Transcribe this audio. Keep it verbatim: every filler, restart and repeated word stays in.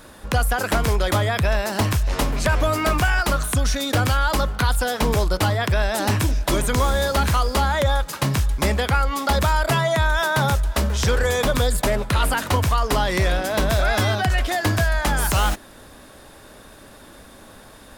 Дастарханыңдай баяғы, жапоннан балық сушидан алып қасығың болды таяғы. Өзің ойла қалайық, менде қандай барайық, жүрегімізбен қазақ боп қалайық.